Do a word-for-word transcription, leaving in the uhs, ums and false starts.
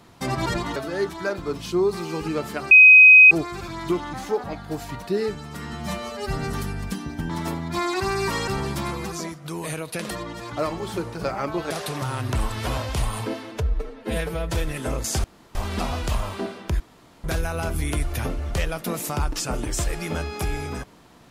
Avec plein de bonnes choses. Aujourd'hui, il va faire beau, donc il faut en profiter. Alors, vous souhaite un beau rêve. Bella la vita e la tua faccia alle sei di mattina.